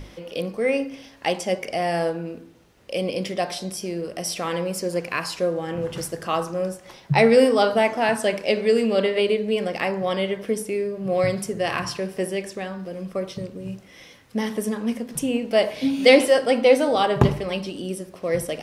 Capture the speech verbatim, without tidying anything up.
Inquiry, I took um, an introduction to astronomy, so it was like Astro One, which was the cosmos. I really loved that class. Like, it really motivated me, and like I wanted to pursue more into the astrophysics realm, but unfortunately math is not my cup of tea. But there's a, like there's a lot of different like G Es, of course. Like